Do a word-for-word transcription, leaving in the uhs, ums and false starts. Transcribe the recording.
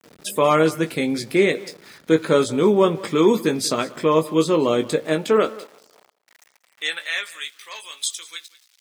as far as the king's gate, because no one clothed in sackcloth was allowed to enter it. In every province to which